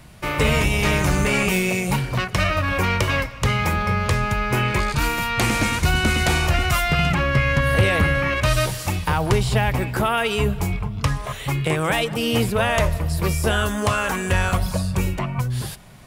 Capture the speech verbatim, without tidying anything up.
thing to me. Yeah, I wish I could call you and write these words with someone else.